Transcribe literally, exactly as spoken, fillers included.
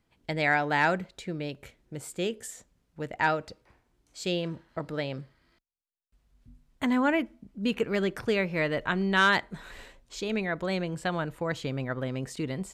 and they are allowed to make mistakes without shame or blame. And I want to make it really clear here that I'm not shaming or blaming someone for shaming or blaming students.